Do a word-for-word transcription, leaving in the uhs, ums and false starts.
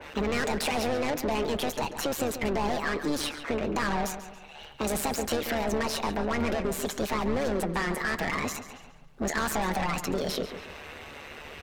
An amount of Treasury notes bearing interest at two cents per day on each one hundred dollars as a substitute for as much of the one hundred sixty-five millions of bonds authorized was also authorized to be issued.